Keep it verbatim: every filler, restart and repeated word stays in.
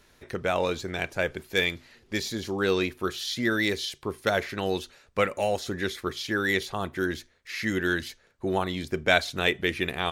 Cabela's and that type of thing. This is really for serious professionals, but also just for serious hunters, shooters who want to use the best night vision out.